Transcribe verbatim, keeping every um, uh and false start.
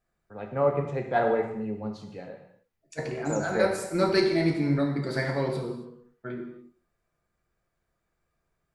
We're like, no one can take that away from you once you get it. Exactly, and, so and that's not taking anything wrong, because I have also really